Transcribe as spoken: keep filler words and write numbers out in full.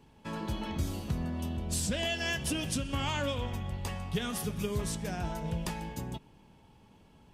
Sailing to tomorrow against the blue sky.